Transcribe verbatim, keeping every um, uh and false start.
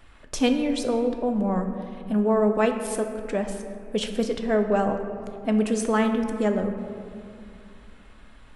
ten years old or more, and wore a white silk dress which fitted her well, and which was lined with yellow.